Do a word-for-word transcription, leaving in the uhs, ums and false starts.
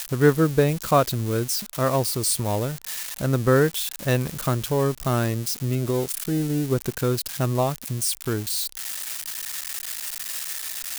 The riverbank cottonwoods are also smaller, and the birch and contour pines mingle freely with the coast hemlock and spruce.